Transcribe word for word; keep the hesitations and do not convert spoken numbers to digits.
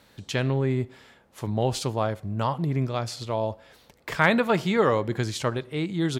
Generally, for most of life, not needing glasses at all. Kind of a hero because he started eight years